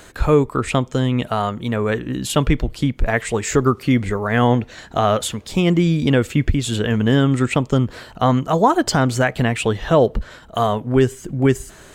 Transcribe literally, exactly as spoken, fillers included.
Coke or something. Um, you know, some people keep actually sugar cubes around, uh, some candy, you know, a few pieces of M and M's or something. Um, a lot of times that can actually help uh, with with